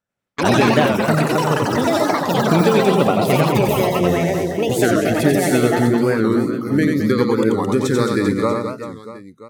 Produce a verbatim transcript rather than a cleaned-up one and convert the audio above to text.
안 된다. 긍정적으로 말하시면 비티에스 같은 경우에는 분명히 군대가 버리면 완전체가 안 되니까